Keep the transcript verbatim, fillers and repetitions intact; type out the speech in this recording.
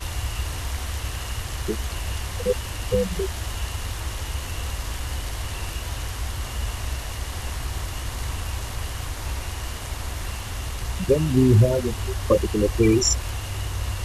Then we have in this particular case